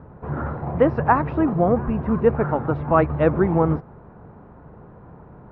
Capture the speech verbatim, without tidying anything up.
This actually won't be too difficult despite everyone's